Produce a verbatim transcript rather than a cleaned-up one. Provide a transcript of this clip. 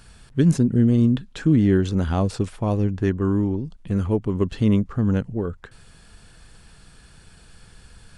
Vincent remained two years in the house of Father de Bérulle in the hope of obtaining permanent work.